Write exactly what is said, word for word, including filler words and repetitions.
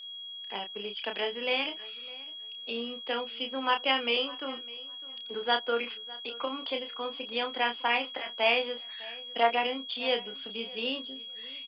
é, política brasileira. E então fiz um mapeamento dos atores e como que eles conseguiam traçar estratégias para a garantia dos subsídios